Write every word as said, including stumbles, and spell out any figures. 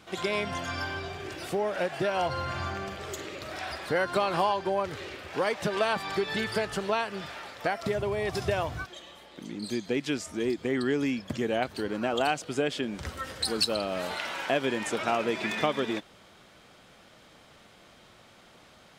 The game for Adele. Farrakhan Hall going right to left. Good defense from Latin. Back the other way is Adele. I mean, dude, they just, they, they really get after it. And that last possession was uh, evidence of how they can cover the